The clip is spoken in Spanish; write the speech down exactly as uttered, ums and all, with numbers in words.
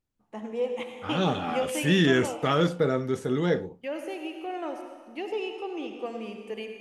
también. Yo Ah, seguí sí, con los, estaba esperando ese luego. yo seguí con los, yo seguí con mi, con mi trip